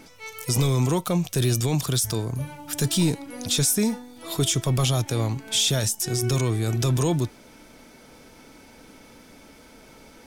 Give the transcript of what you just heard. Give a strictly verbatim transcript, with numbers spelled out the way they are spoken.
з Новим роком та Різдвом Христовим. В такі часи хочу побажати вам щастя, здоров'я, добробут